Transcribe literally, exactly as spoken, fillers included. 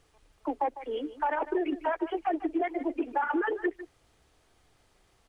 Cu copii care au prioritat și să întâlneze de damen